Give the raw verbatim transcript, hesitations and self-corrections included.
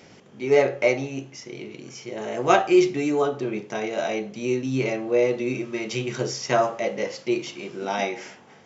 do you have any savings ya at what age do you want to retire ideally and where do you imagine yourself at that stage in life